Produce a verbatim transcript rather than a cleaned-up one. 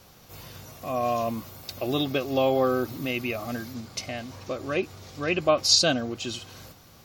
Um, a little bit lower, maybe one hundred ten, but right right about center, which is